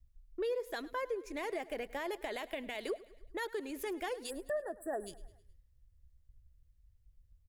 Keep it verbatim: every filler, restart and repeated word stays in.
మీరు సంపాదించిన రకరకాల కళాఖండాలు నాకు నిజంగా ఎంతో నచ్చాయి.